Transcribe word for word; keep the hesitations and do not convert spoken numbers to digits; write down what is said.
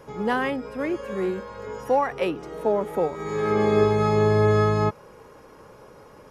nine three three, four eight four four.